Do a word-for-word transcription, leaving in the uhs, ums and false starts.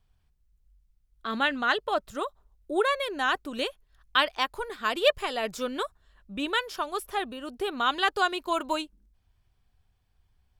আমার মালপত্র উড়ানে না তুলে আর এখন হারিয়ে ফেলার জন্য বিমান সংস্থার বিরুদ্ধে মামলা তো আমি করবই।